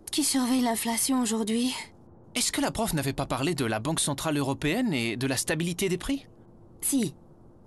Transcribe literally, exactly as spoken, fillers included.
Qui surveille l'inflation aujourd'hui? Est-ce que la prof n'avait pas parlé de la Banque Centrale Européenne et de la stabilité des prix? Si.